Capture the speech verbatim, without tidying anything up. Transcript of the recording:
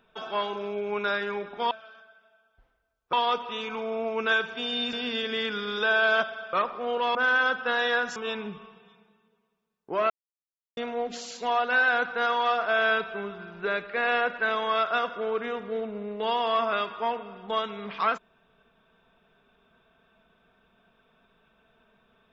آخرون يقاتلون في سبيل الله فاقرأوا ما تيسر منه وأقيموا الصلاة وآتوا الزكاة وأقرضوا الله قرضا حسنا